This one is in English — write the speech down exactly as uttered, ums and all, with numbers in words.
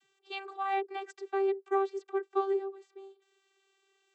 He inquired next if I had brought his portfolio with me.